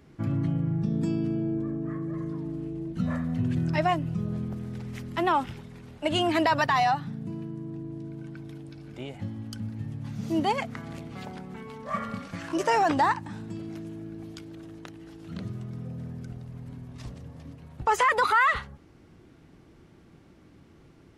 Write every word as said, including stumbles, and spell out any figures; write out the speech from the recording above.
Ivan, ano? Naging handa ba tayo? Hindi eh. Hindi? Hindi tayo handa? Pasado ka!